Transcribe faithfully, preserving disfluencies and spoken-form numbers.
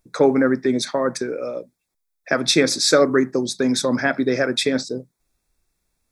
COVID and everything, it's hard to uh, have a chance to celebrate those things. So I'm happy they had a chance to